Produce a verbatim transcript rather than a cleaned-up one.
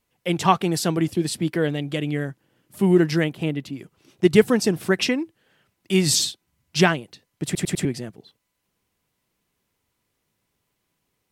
and talking to somebody through the speaker and then getting your food or drink handed to you. The difference in friction is giant between two, two, two examples.